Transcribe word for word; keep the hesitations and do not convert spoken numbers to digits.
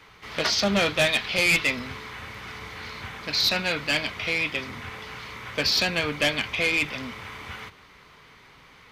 The son of Dang Hayden. The son of Dang Hayden. The son of Dang Hayden.